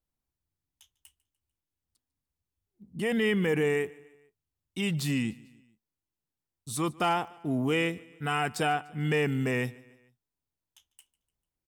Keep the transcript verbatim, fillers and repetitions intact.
Gịnị mere i ji zụta uwe na-acha mmemme?